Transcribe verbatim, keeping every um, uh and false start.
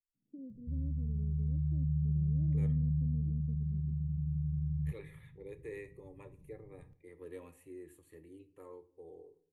Sí, utilizamos el de derecha e izquierda. Yo la verdad Claro, no sé muy bien qué significa. claro, pero este es como más de izquierda, que podríamos decir socialista o, o